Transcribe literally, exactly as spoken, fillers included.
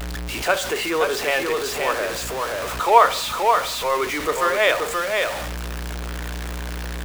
He touched the heel of his hand to his forehead. Of course, of course. Or would you prefer ale? Prefer ale?